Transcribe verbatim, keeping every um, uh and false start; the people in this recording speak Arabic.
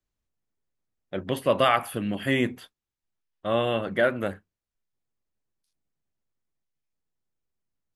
البوصلة ضاعت في المحيط. اه جامدة.